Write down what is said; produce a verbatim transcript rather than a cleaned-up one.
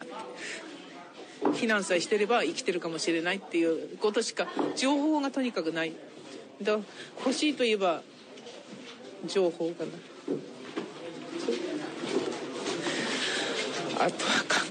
避難さえしてれば生きてるかもしれないっていうことしか情報がとにかくない。だから欲しいといえば情報かな。あとは